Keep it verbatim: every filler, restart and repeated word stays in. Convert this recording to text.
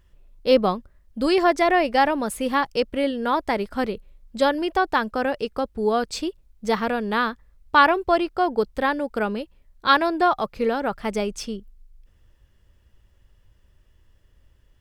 ଏବଂ ଦୁଇ ହଜାର ଏଗାର ମସିହା ଏପ୍ରିଲ ନଅ ତାରିଖରେ ଜନ୍ମିତ ତାଙ୍କର ଏକ ପୁଅ ଅଛି, ଯାହାର ନାଁ ପାରମ୍ପରିକ ଗୋତ୍ରାନୁକ୍ରମେ ଆନନ୍ଦ ଅଖିଳ ରଖାଯାଇଛି ।